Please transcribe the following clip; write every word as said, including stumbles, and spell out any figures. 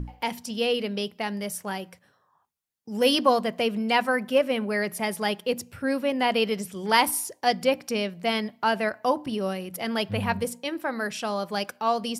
F D A to make them this like label that they've never given, where it says like it's proven that it is less addictive than other opioids, and like they have this infomercial of like all these